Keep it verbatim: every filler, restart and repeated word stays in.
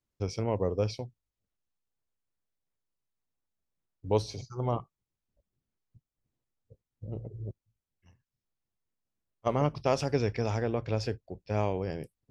السينما بارادايسو. بص السينما. ما انا كنت عايز حاجه زي كده، حاجه اللي هو كلاسيك وبتاع يعني.